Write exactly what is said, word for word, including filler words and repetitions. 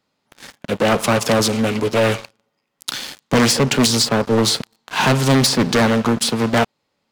and about five thousand men were there. But he said to his disciples, "Have them sit down in groups of about